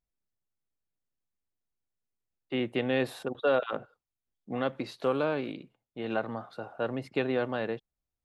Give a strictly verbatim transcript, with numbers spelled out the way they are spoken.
Sí, tienes, usa una pistola y, y el arma, o sea, arma izquierda y arma derecha.